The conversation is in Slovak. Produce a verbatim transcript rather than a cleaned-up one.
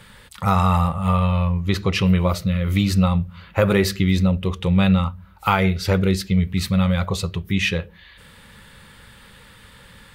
a vyskočil mi vlastne význam, hebrejský význam tohto mena, aj s hebrejskými písmenami, ako sa to píše.